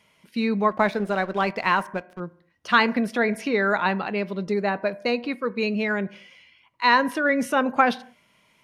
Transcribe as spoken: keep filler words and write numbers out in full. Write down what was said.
few more questions that I would like to ask, but for time constraints here, I'm unable to do that. But thank you for being here and answering some questions